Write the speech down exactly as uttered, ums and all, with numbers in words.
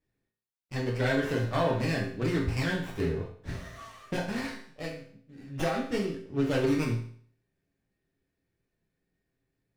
And the driver says, oh man, what do your parents do? And Jonathan was like, what do you mean?